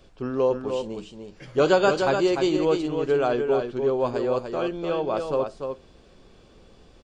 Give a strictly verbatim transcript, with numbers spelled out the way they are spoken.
둘러보시니 여자가 자기에게 이루어진 일을 알고 두려워하여 떨며 와서